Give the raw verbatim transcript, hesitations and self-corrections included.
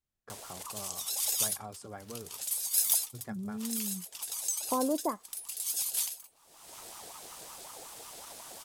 กับเขาก็ Whiteout Survivor รู้จักอืบ้างมพอรู้จัก